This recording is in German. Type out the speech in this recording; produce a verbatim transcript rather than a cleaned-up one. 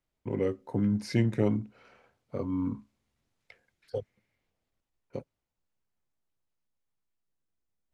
oder kommunizieren können. Ähm, ja,